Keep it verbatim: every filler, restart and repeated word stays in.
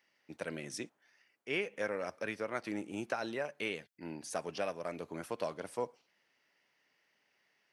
in tre mesi, e ero a- ritornato in, in Italia e mh, stavo già lavorando come fotografo